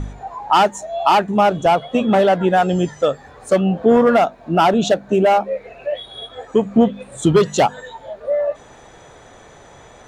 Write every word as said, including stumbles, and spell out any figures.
आज आठ मार्च जागतिक महिला दिनानिमित्त संपूर्ण नारी शक्तीला खूप खूप शुभेच्छा।